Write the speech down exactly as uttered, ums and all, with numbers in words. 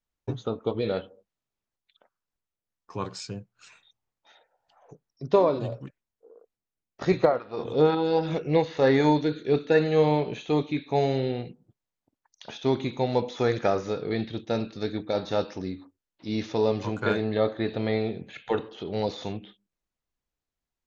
Questão de combinar. Claro que sim. Então, E, olha, Ricardo, eh, não sei, eu, de- eu tenho, estou aqui com, estou aqui com uma pessoa em casa. Eu, entretanto, daqui a bocado já te ligo e falamos um ok, bocadinho melhor. Queria também expor-te um assunto.